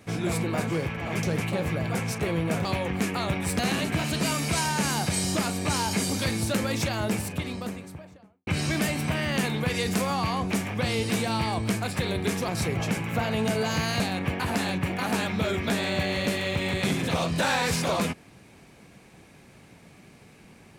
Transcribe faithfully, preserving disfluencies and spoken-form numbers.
Loosening my grip, I'm tread Kevlar, steering a pole, understand? Cuts are gone by, cross by, progressive acceleration, skidding but the expression remains man, radiates for all, radio, I'm still in good sausage, fanning a line, a hand, a hand movement, stop, dash, stop.